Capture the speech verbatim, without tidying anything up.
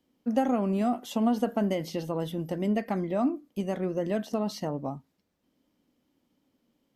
El lloc de reunió són les dependències de l'Ajuntament de Campllong i de Riudellots de la Selva.